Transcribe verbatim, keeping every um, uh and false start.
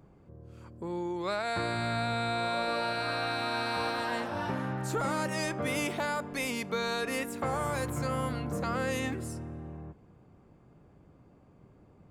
Oh, I try to be happy, but it's hard sometimes.